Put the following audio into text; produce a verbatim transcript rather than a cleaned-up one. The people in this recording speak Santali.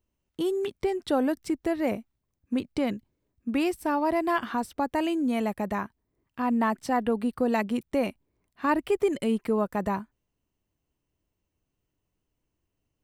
ᱤᱧ ᱢᱤᱫᱴᱟᱝ ᱪᱚᱞᱚᱛ ᱪᱤᱛᱟᱹᱨ ᱨᱮ ᱢᱤᱫᱴᱟᱝ ᱵᱮᱼᱥᱟᱶᱟᱨᱟᱱᱟᱜ ᱦᱟᱥᱯᱟᱛᱟᱞᱤᱧ ᱧᱮᱞ ᱟᱠᱟᱫᱟ ᱟᱨ ᱱᱟᱪᱟᱨ ᱨᱳᱜᱤ ᱠᱚ ᱞᱟᱹᱜᱤᱫᱛᱮ ᱦᱟᱨᱠᱮᱛᱤᱧ ᱟᱹᱭᱠᱟᱹᱣ ᱟᱠᱟᱫᱟ ᱾